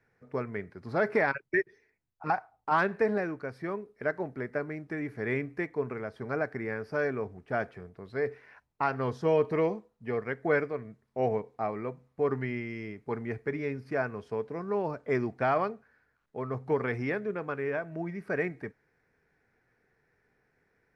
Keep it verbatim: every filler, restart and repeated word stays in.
actualmente. Tú sabes que antes, a- antes la educación era completamente diferente con relación a la crianza de los muchachos. Entonces, a nosotros, yo recuerdo, n- ojo, hablo por mi, por mi experiencia, a nosotros nos educaban o nos corregían de una manera muy diferente.